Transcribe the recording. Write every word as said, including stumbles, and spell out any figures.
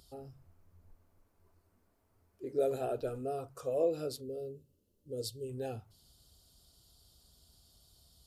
בגלל האדמה כל הזמן מזמינה.